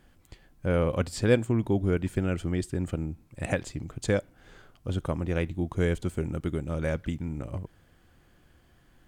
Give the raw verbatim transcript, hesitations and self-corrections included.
Øh, og de talentfulde gode kører, de finder det for mest inden for en, en halv time, kvarter. Og så kommer de rigtig gode kører efterfølgende og begynder at lære bilen. Og